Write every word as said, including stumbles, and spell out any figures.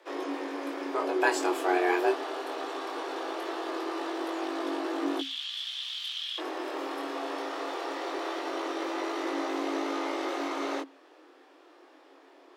Not the best off-roader ever.